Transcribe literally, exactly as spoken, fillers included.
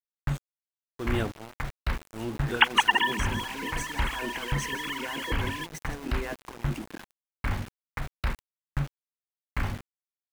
Premièrement, donc de los artesanales, la falta de seguridad o inestabilidad política.